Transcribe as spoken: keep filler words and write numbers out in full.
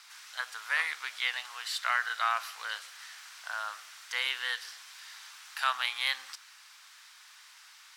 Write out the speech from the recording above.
At the very beginning, we started off with um, David coming in.